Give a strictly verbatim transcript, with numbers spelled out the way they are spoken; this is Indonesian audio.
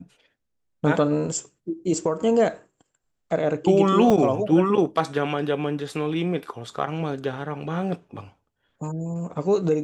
Nonton e-sportnya nggak? R R Q gitu? Dulu, Kalau aku dulu pas zaman-zaman Just No Limit. Kalau sekarang mah jarang banget, Bang. Oh, aku dari